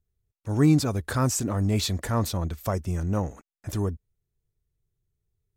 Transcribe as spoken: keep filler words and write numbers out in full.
Marines are the constant our nation counts on to fight the unknown. And through a